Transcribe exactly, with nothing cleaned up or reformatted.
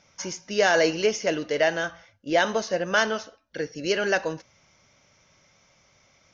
asistía a la iglesia luterana y ambos hermanos recibieron la confesión.